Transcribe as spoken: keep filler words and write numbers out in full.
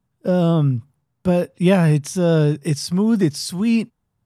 Um, but yeah, it's uh, it's smooth, it's sweet.